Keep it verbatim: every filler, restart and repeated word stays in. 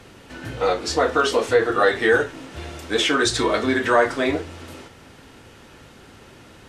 Uh, this is my personal favorite right here. This shirt is too ugly to dry clean.